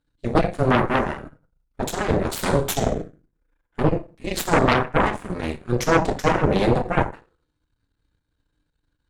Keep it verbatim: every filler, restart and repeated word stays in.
He went for my arm. I told him it's so too. And he stole my breath from me and tried to drown me in the brook.